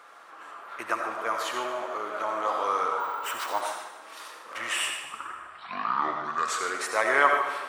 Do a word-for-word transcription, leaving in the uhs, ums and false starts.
et d'incompréhension euh, dans leur euh, souffrance, plus menacés à l'extérieur,